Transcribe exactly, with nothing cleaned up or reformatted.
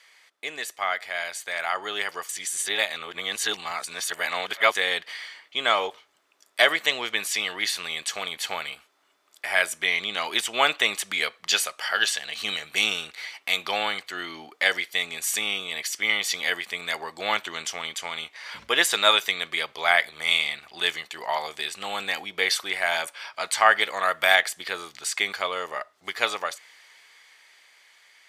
in this podcast that I really have refused to say that and looking into lines and this event on what the said, you know, everything we've been seeing recently in twenty twenty has been, you know, it's one thing to be a just a person, a human being, and going through everything and seeing and experiencing everything that we're going through in twenty twenty. But it's another thing to be a black man living through all of this, knowing that we basically have a target on our backs because of the skin color of our, because of our